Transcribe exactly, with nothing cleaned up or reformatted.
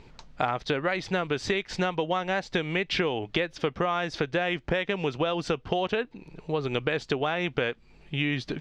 After race number six, number one Aston Mitchell gets the prize for Dave Peckham, was well supported. Wasn't the best away, but used